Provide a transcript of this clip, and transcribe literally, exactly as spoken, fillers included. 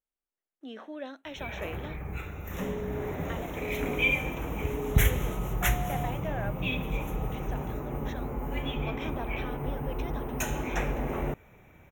你忽然爱上谁了？阿亮这个时候说着，在白德尔步去澡堂的路上，我看到了他没有被遮挡住的脸。